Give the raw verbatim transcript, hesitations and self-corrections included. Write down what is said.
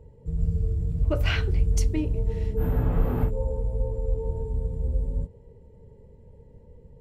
What's happening to me?